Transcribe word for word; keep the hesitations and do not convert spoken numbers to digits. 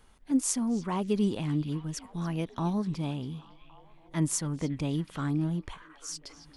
And so Raggedy Andy was quiet all day, and so the day finally passed.